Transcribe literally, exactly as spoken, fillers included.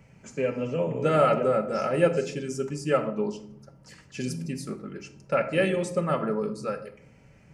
Постоянно нажал. Да, да, да. А я-то через обезьяну должен, через птицу эту вижу. Так, я ее устанавливаю сзади.